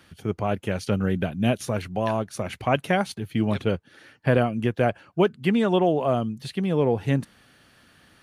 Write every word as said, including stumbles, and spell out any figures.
to the podcast, unraid.net slash blog slash podcast. If you want yep. to head out and get that. What, give me a little, um, just give me a little hint